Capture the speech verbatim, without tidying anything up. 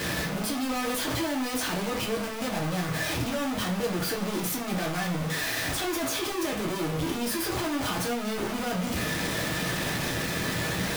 지리와 사표함의 자리를 비워두는 게 맞냐 이런 반대 목소리도 있습니다만 참사 책임자들이 이 수습하는 과정을 우리가 믿